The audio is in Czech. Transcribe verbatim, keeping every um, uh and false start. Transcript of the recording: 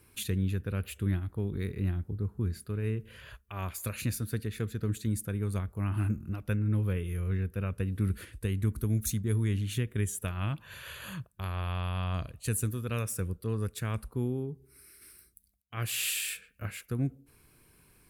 čtení, že teda čtu nějakou, nějakou trochu historii a strašně jsem se těšil při tom čtení Starého zákona na ten novej, jo, že teda teď jdu, teď jdu k tomu příběhu Ježíše Krista a četl jsem to teda zase od toho začátku až, až k tomu